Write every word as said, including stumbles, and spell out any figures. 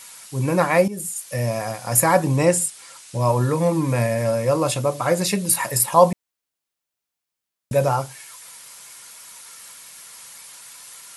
وان انا عايز آه، اساعد الناس واقول لهم آه، يلا يا شباب، عايز اشد صح- اصحابي جدعه